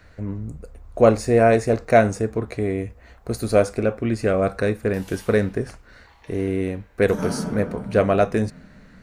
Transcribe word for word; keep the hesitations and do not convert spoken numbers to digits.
cuál sea ese alcance, porque pues tú sabes que la publicidad abarca diferentes frentes, eh, pero pues me llama la atención